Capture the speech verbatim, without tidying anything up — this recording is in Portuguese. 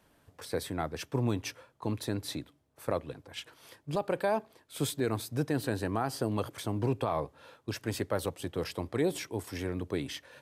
percepcionadas por muitos como tendo sido fraudulentas. De lá para cá, sucederam-se detenções em massa, uma repressão brutal. Os principais opositores estão presos ou fugiram do país.